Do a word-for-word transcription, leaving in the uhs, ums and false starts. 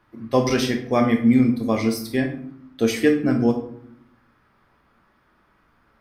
dobrze się kłamie w miłym towarzystwie, to świetne było